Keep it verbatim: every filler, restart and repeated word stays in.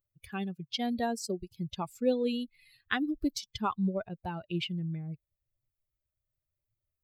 kind of agenda so we can talk freely. I'm hoping to talk more about Asian American